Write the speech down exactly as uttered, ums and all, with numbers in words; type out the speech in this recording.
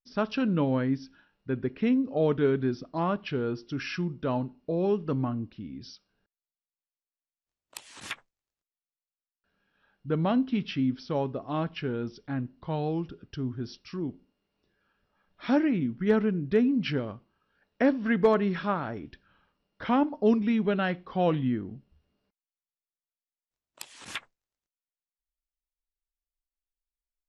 such a noise that the king ordered his archers to shoot down all the monkeys. The monkey chief saw the archers and called to his troop, "Hurry, we are in danger! Everybody hide! Come only when I call you!"